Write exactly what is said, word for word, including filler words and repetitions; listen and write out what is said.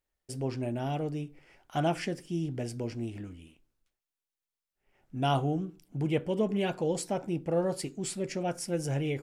bezbožné národy a na všetkých bezbožných ľudí. Nahum bude podobne ako ostatní proroci usvedčovať svet z hriechu.